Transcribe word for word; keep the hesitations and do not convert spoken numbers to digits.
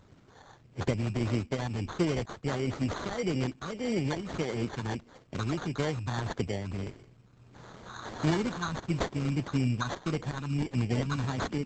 The W B Z family still experienced exciting and ugly racial incident at a recent girls' basketball game. The latest hostage game between Westwood Academy and Wayland High School